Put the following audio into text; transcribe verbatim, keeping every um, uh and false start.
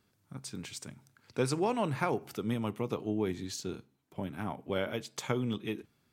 That's interesting. There's a one on Help that me and my brother always used to point out, where it's tonally, it,